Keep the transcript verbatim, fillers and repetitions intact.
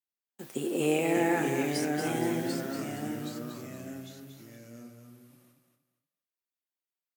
The air on your skin.